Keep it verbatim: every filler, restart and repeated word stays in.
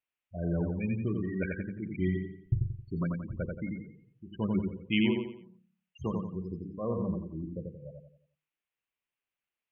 al aumento de la gente que se manifiesta aquí, que son los activos, son los ocupados no activistas.